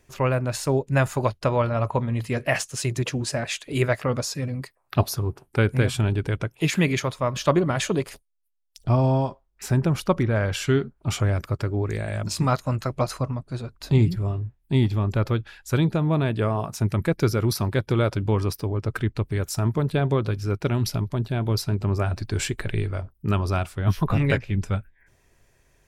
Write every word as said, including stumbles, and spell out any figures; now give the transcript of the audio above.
lenne szó, nem fogadta volna el a community ezt a szintű csúszást. Évekről beszélünk. Abszolút. Te, teljesen egyetértek. És mégis ott van. Stabil második? A, szerintem stabil első a saját kategóriájában. Smart contract platformok között. Így van. Így van. Tehát, hogy szerintem van egy, a, szerintem kétezer-huszonkettő lehet, hogy borzasztó volt a kriptopiac szempontjából, de az Ethereum szempontjából szerintem az átütő sikerével, nem az árfolyamokat tekintve.